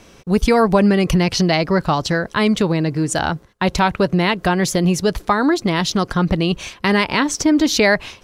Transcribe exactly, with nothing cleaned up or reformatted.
With your one-minute connection to agriculture, I'm Joanna Guza. I talked with Matt Gunnarsson. He's with Farmers National Company, and I asked him to share